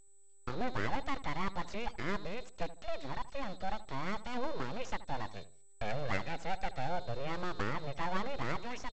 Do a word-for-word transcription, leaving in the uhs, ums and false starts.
આનું વાવેતર કર્યા પછી આ બીજ કેટલી ઝડપથી અંકુરિત થયા તે હું માની શકતો નથી. એવું લાગે છે કે તેઓ દુનિયામાં બહાર નીકળવાની રાહ જોઈ શકે